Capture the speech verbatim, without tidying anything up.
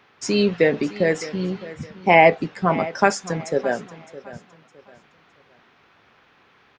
received them because he had become accustomed to them.